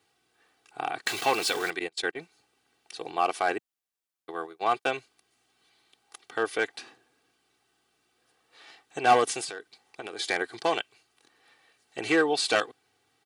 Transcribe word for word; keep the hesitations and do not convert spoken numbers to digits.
uh, components that we're going to be inserting. So we'll modify these where we want them. Perfect. And now let's insert another standard component. And here we'll start with